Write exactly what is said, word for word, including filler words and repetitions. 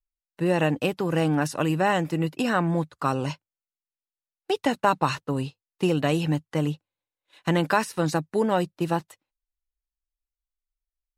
Pyörän eturengas oli vääntynyt ihan mutkalle. Mitä tapahtui? Tilda ihmetteli. Hänen kasvonsa punoittivat